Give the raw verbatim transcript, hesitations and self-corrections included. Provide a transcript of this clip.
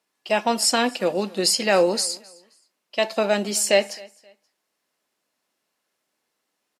quarante-cinq route de Cilaos, quatre-vingt-dix-sept